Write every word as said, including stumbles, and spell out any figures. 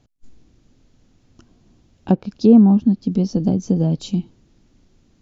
а какие можно тебе задать задачи